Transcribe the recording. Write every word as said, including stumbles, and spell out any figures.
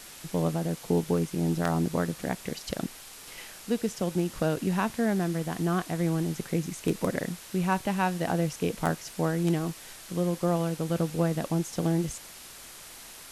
full of other cool Boiseans are on the board of directors too. Lucas told me, quote, "You have to remember that not everyone is a crazy skateboarder. We have to have the other skate parks for, you know, the little girl or the little boy that wants to learn to